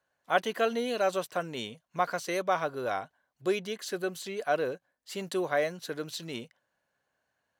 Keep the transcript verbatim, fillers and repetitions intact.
आथिखालनि राजस्थाननि माखासे बाहागोआ वैदिक सोदोमस्रि आरो सिन्धु हायेन सोदोमस्रिनि